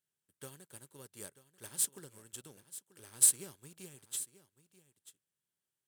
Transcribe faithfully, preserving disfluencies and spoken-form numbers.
டான கணக்கு வாத்தியார் கிளாஸுக்குள்ள நுழைஞ்சதும் கிளாஸே அமைதியாயிடுச்சு.